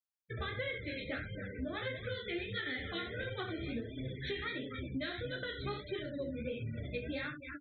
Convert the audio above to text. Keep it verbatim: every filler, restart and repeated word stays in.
পাথরের ছেলেটা মহারাষ্ট্র তেলেঙ্গানায় পাটনার পথে ছিল। সেখানে নাশকতার ছক ছিল জঙ্গিদের। এটি